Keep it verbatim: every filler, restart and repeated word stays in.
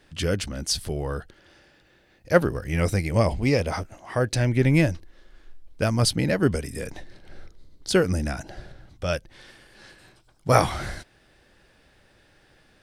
judgments for everywhere, you know, thinking, well, we had a hard time getting in. That must mean everybody did. Certainly not. But, wow.